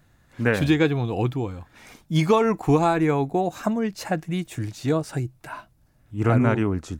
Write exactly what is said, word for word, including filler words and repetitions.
네. 주제가 좀 어두워요. 이걸 구하려고 화물차들이 줄지어 서 있다. 이런 날이 올지